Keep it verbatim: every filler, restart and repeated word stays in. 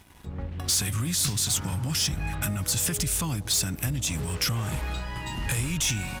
Save resources while washing and up to fifty-five percent energy while drying. A E G